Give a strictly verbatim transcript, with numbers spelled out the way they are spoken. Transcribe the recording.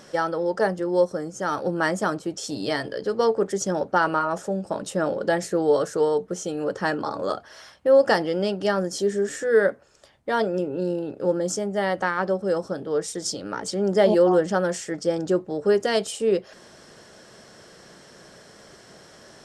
一样的，我感觉我很想，我蛮想去体验的。就包括之前我爸妈疯狂劝我，但是我说不行，我太忙了。因为我感觉那个样子其实是让你你我们现在大家都会有很多事情嘛，其实你在游轮上的时间，你就不会再去